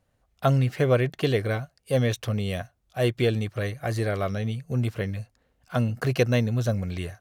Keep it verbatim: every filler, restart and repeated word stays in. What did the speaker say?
आंनि फेबारिट गेलेग्रा M S ध'नीया आइ P एलनिफ्राय आजिरा लानायनि उननिफ्रायनो आं क्रिकेट नायनो मोजां मोनलिया।